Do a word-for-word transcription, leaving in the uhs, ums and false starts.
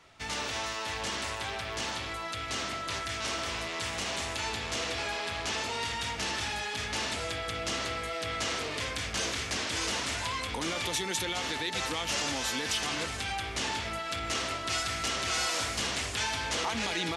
Con la actuación estelar de David Rush como Sledgehammer, Anne-Marie